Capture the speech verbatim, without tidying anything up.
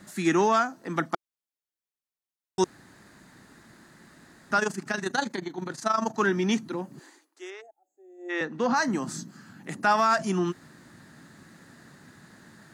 Figueroa en Valparaíso, Estadio Fiscal de Talca, que conversábamos con el ministro, que hace dos años estaba inundado